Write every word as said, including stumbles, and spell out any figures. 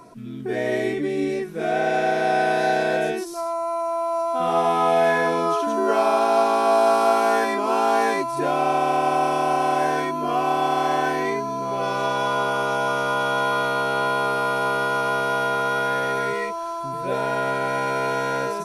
Baby, that's I'll try my die, my, my, that